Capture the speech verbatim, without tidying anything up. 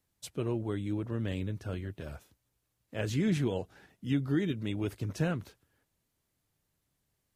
hospital where you would remain until your death. As usual, you greeted me with contempt.